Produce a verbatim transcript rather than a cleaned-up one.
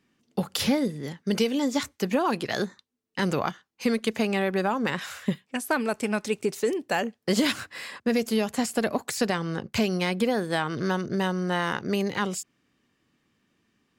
Okej, men det är väl en jättebra grej ändå. Hur mycket pengar har du blivit av med? Jag samlat till något riktigt fint där. Ja, men vet du, jag testade också den pengagrejen. Men, men min äldsta...